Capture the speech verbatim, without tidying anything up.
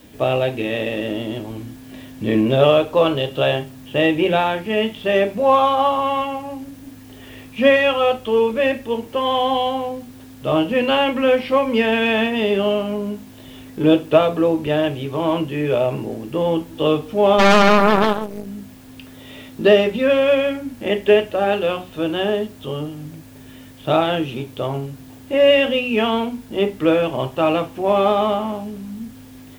par la guerre. Nul ne reconnaîtrait ces villages et ces bois. J'ai retrouvé pourtant dans une humble chaumière le tableau bien vivant du hameau d'autrefois. Des vieux étaient à leurs fenêtres, s'agitant et riant et pleurant à la fois.